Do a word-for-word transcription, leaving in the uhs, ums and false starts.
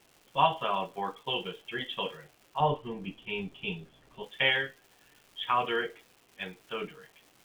Balthal bore Clovis three children, all of whom became kings: Clotaire, Childeric, and Theodoric.